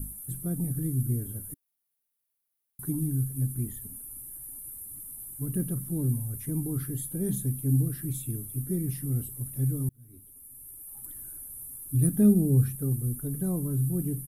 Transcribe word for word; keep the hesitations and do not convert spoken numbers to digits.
бесплатных ликбезах, в книгах написано. Вот эта формула. Чем больше стресса, тем больше сил. Теперь еще раз повторю алгоритм. Для того, чтобы, когда у вас будет